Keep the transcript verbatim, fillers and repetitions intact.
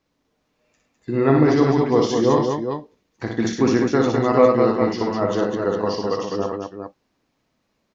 Tindran major puntuació aquells projectes amb una ràtio de consum energètic a cost subvencionat.